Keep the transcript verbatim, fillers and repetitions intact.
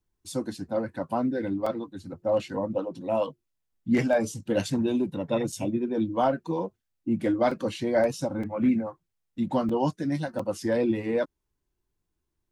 pensó que se estaba escapando, era el barco que se lo estaba llevando al otro lado. Y es la desesperación de él de tratar de salir del barco y que el barco llega a ese remolino. Y cuando vos tenés la capacidad de leer